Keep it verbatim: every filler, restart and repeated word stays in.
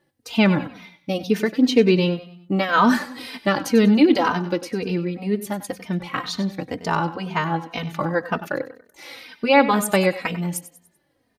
Tamara, thank you for contributing now, not to a new dog, but to a renewed sense of compassion for the dog we have and for her comfort. We are blessed by your kindness.